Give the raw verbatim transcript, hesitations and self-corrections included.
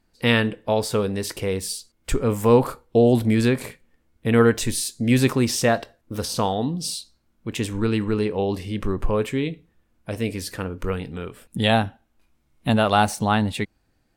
and also in this case, to evoke old music in order to musically set the Psalms, which is really, really old Hebrew poetry, I think is kind of a brilliant move. Yeah. And that last line that you're